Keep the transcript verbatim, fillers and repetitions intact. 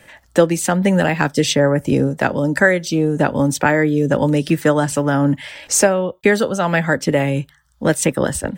there'll be something that I have to share with you that will encourage you, that will inspire you, that will make you feel less alone. So here's what was on my heart today. Let's take a listen.